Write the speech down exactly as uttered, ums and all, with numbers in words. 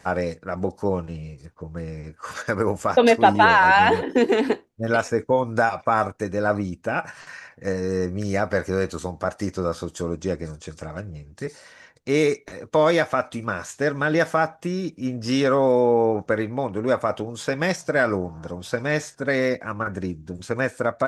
fare la Bocconi come, come avevo Come fatto io eh, papà? nella, nella seconda parte della vita eh, mia, perché ho detto sono partito da sociologia che non c'entrava niente. E eh, poi ha fatto i master, ma li ha fatti in giro per il mondo. Lui ha fatto un semestre a Londra, un semestre a Madrid, un semestre a